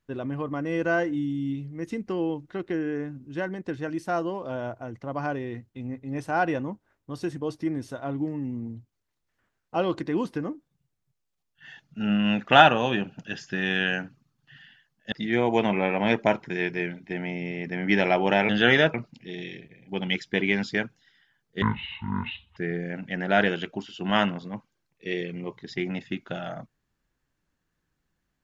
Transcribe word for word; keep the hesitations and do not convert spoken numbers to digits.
de la mejor manera y me siento, creo que realmente realizado ah, al trabajar eh, en, en esa área, ¿no? No sé si vos tienes algún, algo que te guste, ¿no? Mm, claro, obvio. Este, yo, bueno, la, la mayor parte de, de- de mi, de mi vida laboral, en realidad, eh, bueno, mi experiencia es este, en el área de recursos humanos, ¿no? En lo que significa